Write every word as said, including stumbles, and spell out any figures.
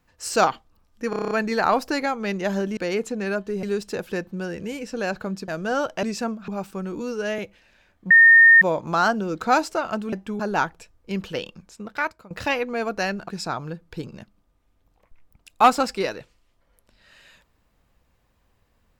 Så, det var en lille afstikker, men jeg havde lige bage til netop det, jeg havde lyst til at flette med ind i, så lad os komme til med, at ligesom du har fundet ud af, hvor meget noget koster, og du, du har lagt en plan. Sådan ret konkret med, hvordan du kan samle pengene. Og så sker det.